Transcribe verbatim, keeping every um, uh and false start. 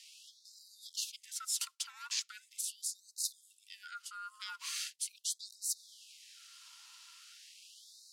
Ich finde es jetzt total spannend, die Physik zu erfahren. Ja, viel Spaß.